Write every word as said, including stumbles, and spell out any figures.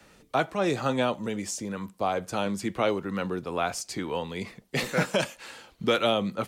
I've probably hung out, maybe seen him five times. He probably would remember the last two only. Okay. But um, a,